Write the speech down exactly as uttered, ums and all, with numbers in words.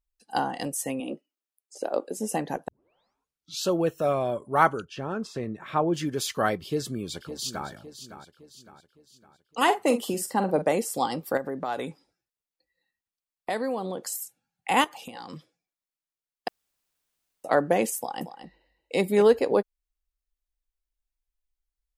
uh, and singing. So it's the same type of thing. So with uh, Robert Johnson, how would you describe his musical his style? Music, his style? I think he's kind of a baseline for everybody. Everyone looks at him. Our baseline. If you look at what